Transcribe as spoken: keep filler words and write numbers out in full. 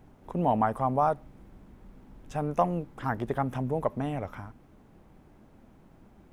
คุณหมอหมายความว่าฉันต้องหากิจกรรมทำร่วมกับแม่เหรอคะ